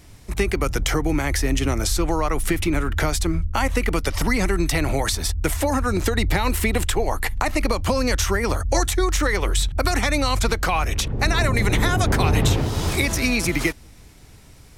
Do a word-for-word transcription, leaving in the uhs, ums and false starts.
Think about the TurboMax engine on the Silverado fifteen hundred Custom. I think about the three hundred ten horses, the four hundred thirty pound-feet of torque. I think about pulling a trailer or two trailers, about heading off to the cottage. And I don't even have a cottage. It's easy to get